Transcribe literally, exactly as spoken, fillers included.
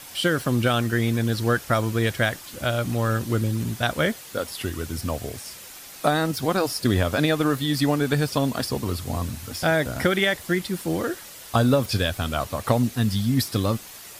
sure, from John Green and his work probably attract uh, more women that way. That's true with his novels. And what else do we have? Any other reviews you wanted to hit on? I saw there was one. Uh, Kodiak three two four? I love today I found out dot com and used to love